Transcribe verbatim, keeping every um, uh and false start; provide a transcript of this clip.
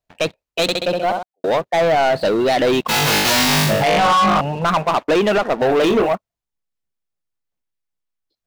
cái cái cái, cái kết của cái uh, sự ra đi của mình thấy nó nó không có hợp lý, nó rất là vô lý luôn á.